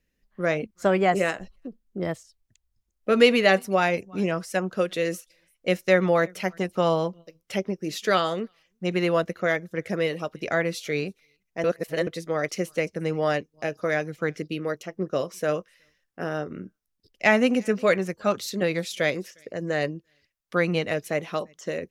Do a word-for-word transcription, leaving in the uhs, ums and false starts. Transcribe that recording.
Right. So yes. Yeah. Yes. But maybe that's why, you know, some coaches, if they're more technical, like technically strong, maybe they want the choreographer to come in and help with the artistry. And if the coach is more artistic, then they want a choreographer to be more technical. So um, I think it's important as a coach to know your strengths and then bring in outside help to